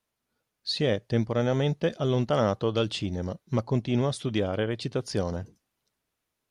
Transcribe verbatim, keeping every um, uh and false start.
Si è temporaneamente allontanato dal cinema, ma continua a studiare recitazione.